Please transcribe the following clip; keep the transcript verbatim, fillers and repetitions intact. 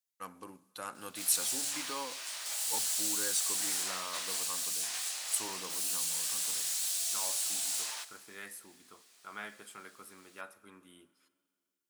una brutta notizia subito oppure scoprirla dopo tanto tempo, solo dopo diciamo tanto tempo? No, subito, preferirei subito. A me piacciono le cose immediate, quindi